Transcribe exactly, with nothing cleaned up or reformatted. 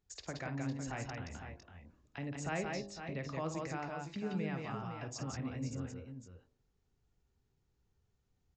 ist vergangene Zeit ein. Eine Zeit, in der Korsika viel mehr war als nur eine Insel.